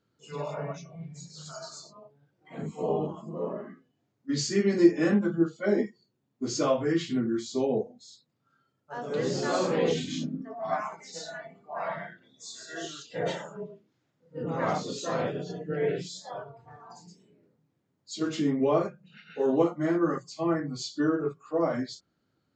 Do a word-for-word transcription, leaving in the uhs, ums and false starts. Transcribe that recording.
joy, being successful, and full of glory. Receiving the end of your faith, the salvation of your souls. Of this salvation, the prophets have inquired and searched carefully, and prophesied of the grace of God. Searching what, or what manner of time the Spirit of Christ